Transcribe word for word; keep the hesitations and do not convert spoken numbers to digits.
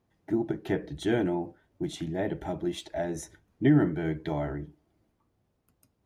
Gilbert kept a journal which he later published as "Nuremberg Diary".